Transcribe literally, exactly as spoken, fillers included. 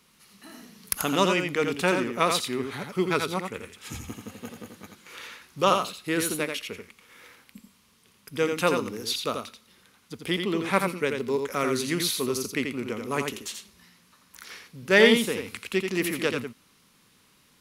I'm not even going to tell you, ask you, who has not read it. But here's the next trick. Don't tell them this, but the people who haven't read the book are as useful as the people who don't like it. They think, particularly if you get a